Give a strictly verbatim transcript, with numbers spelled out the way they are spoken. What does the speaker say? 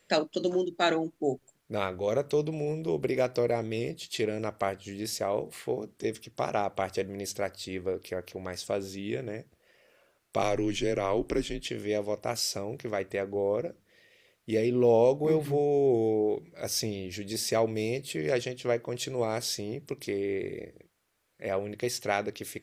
Tá, todo mundo parou um pouco. Não, agora todo mundo, obrigatoriamente, tirando a parte judicial, for, teve que parar. A parte administrativa, que é a que eu mais fazia, né? Parou geral para a gente ver a votação que vai ter agora. E aí logo eu Uhum. vou, assim, judicialmente, a gente vai continuar assim, porque é a única estrada que fica